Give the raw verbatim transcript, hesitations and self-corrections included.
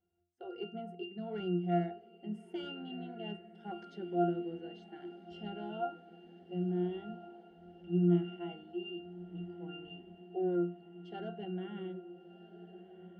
So it means ignoring her. And same meaning as تاقچه بالا گذاشتن. چرا به من بی‌محلی میکنی؟ or چرا به من